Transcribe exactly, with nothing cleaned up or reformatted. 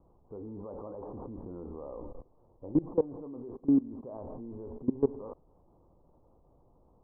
So he's like on executioner's row. And he sends some of his students to ask Jesus, Jesus,